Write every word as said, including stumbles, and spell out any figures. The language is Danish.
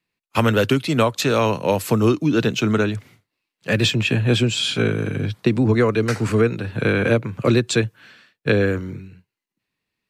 Har man været dygtig nok til at, at få noget ud af den sølvmedalje? Ja, det synes jeg. Jeg synes, øh, D B U har gjort det, man kunne forvente øh, af dem, og lidt til. Øh,